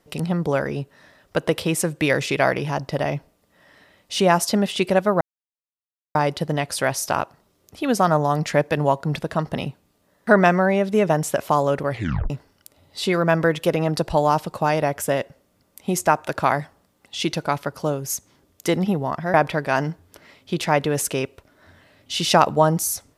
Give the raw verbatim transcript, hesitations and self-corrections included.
making him blurry, but the case of beer she'd already had today. She asked him if she could have a ride to the next rest stop. He was on a long trip and welcomed the company. Her memory of the events that followed were hazy. She remembered getting him to pull off a quiet exit. He stopped the car. She took off her clothes. Didn't he want her? Grabbed her gun. He tried to escape. She shot once,